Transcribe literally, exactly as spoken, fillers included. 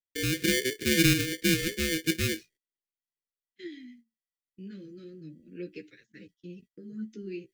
No, no, no. Lo que pasa es que como estuviste